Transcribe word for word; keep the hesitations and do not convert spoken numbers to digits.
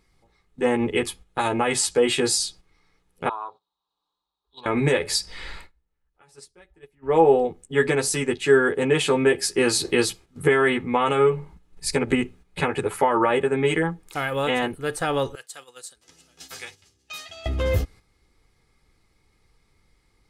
then it's a nice, spacious, uh, you know, mix. I suspect that if you roll, you're going to see that your initial mix is is very mono. It's going to be kind of to the far right of the meter. All right. Well, and let's, let's have a let's have a listen. Okay.